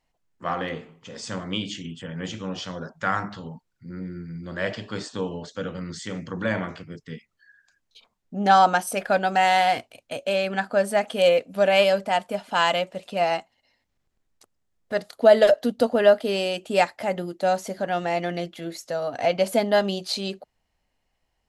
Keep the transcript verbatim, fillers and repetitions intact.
Vale, cioè, siamo amici, cioè, noi ci conosciamo da tanto, mm, non è che questo spero che non sia un problema anche per te. No, ma secondo me è è una cosa che vorrei aiutarti a fare perché per quello- tutto quello che ti è accaduto, secondo me non è giusto. Ed essendo amici,